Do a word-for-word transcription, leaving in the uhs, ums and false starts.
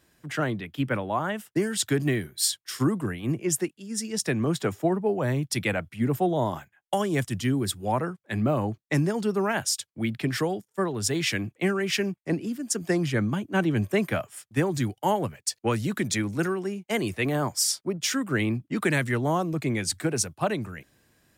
Trying to keep it alive? There's good news. TruGreen is the easiest and most affordable way to get a beautiful lawn. All you have to do is water and mow, and they'll do the rest. Weed control, fertilization, aeration, and even some things you might not even think of. They'll do all of it, while you can do literally anything else. With TruGreen, you can have your lawn looking as good as a putting green.